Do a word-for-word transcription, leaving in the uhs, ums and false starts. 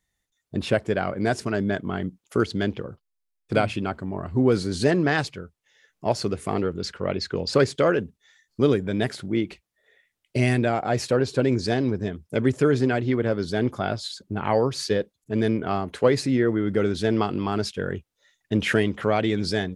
and checked it out. And that's when I met my first mentor, Tadashi Nakamura, who was a Zen master, also the founder of this karate school. So I started literally the next week, and uh, I started studying Zen with him. Every Thursday night, he would have a Zen class, an hour sit. And then uh, twice a year, we would go to the Zen Mountain Monastery and train karate and Zen.